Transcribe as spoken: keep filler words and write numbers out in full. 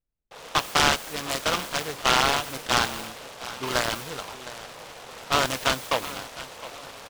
ประปาคือยังไงก็ต้องใช้ไฟฟ้าในการดูแลไม่ใช่เหรอ? เออ ในการส่งอะ